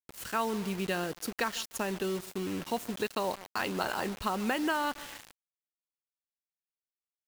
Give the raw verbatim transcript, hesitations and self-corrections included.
Frauen, die wieder zu Gast sein dürfen, hoffentlich auch einmal ein paar Männer.